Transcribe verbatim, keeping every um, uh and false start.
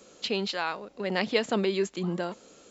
change lah when I hear somebody use Tinder